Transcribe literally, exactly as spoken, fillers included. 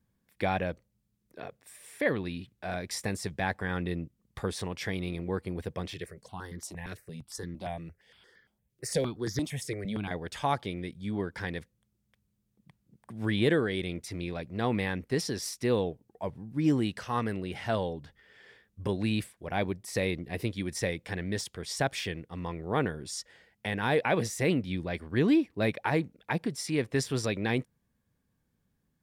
got a, a fairly uh, extensive background in personal training and working with a bunch of different clients and athletes. And um, so it was interesting when you and I were talking that you were kind of reiterating to me like, no, man, this is still a really commonly held belief, what I would say, I think you would say kind of misperception among runners. And I, I was saying to you, like, really? Like, I, I could see if this was like nineteen